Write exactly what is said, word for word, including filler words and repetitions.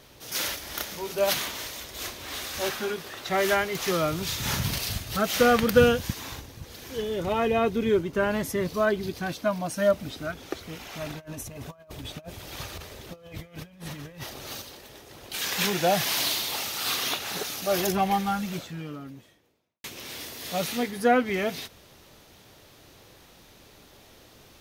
Burada oturup çaylarını içiyorlarmış. Hatta burada e, hala duruyor. Bir tane sehpa gibi taştan masa yapmışlar. İşte kendilerine sehpa yapmışlar. Böyle gördüğünüz gibi burada böyle zamanlarını geçiriyorlarmış. Aslında güzel bir yer.